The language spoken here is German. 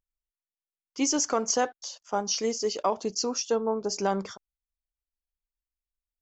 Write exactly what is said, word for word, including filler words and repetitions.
Dieses Konzept fand schließlich auch die Zustimmung des Landkreises.